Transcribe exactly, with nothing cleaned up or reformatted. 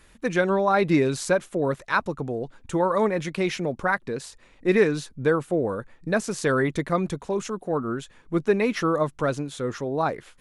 The general ideas set forth applicable to our own educational practice, it is, therefore, necessary to come to closer quarters with the nature of present social life.